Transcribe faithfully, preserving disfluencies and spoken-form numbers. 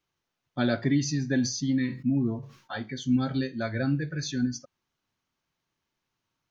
A la crisis del cine mudo hay que sumarle la Gran Depresión estadounidense.